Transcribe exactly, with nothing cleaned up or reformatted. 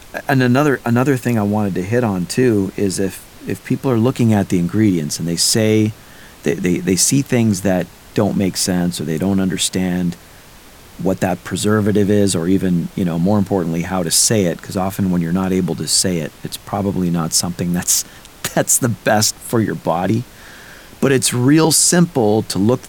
And another another thing I wanted to hit on too is if if people are looking at the ingredients and they say they, they, they see things that don't make sense or they don't understand what that preservative is, or even, you know, more importantly, how to say it, because often when you're not able to say it, it's probably not something that's that's the best for your body. But it's real simple to look